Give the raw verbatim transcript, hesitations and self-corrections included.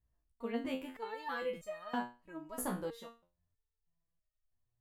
குழந்தைக்கு காயம் ஆறிடுச்சா? ரொம்ப சந்தோஷம்.